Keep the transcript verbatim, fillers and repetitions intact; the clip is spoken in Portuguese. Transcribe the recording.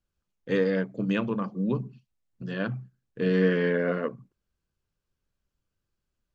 é, comendo na rua, né? É,